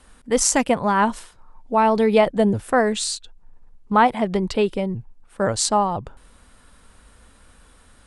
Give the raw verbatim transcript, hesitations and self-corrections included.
This second laugh, wilder yet than the first, might have been taken for a sob.